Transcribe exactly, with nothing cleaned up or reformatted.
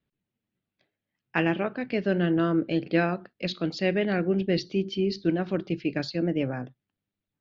A la roca que dóna nom el lloc es conserven alguns vestigis d'una fortificació medieval.